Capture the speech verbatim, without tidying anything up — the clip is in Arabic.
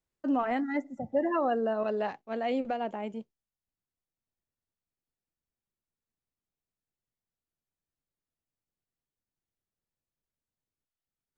بلد معينة عايز تسافرها ولا ولا ولا أي بلد عادي؟